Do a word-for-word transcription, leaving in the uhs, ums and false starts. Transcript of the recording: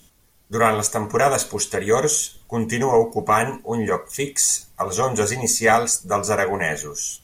Durant les temporades posteriors continua ocupant un lloc fix als onzes inicials dels aragonesos.